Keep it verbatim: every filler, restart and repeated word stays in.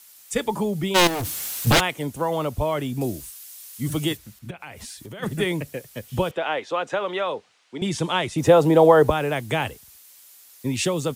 typical being black and throwing a party move. You forget the ice. If everything but the ice. So I tell him, yo, we need some ice. He tells me, don't worry about it. I got it. And he shows up